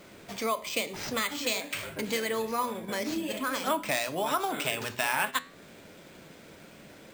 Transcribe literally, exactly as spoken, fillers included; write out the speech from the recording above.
drop shit and smash shit and do it all wrong most of the time. Okay, well, I'm okay with that.